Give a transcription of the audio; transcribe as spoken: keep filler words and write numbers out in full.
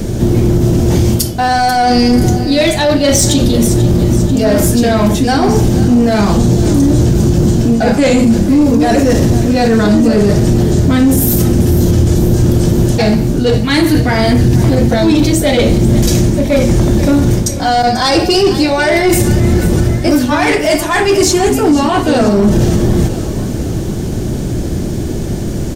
Um, yours, I would guess Cheekies. Yes, no. No? No. Okay, Ooh, we gotta we gotta run with it. Mine's okay. Look, mine's with Brian. With Brian. Oh, you just said it. Okay, go. Um, I think yours. It's hard. It's hard because she likes a lot though.